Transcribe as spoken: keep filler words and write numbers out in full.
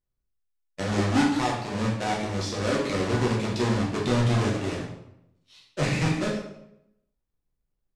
And then we cocked and went back and we said, okay, we're going to continue, but don't do it again.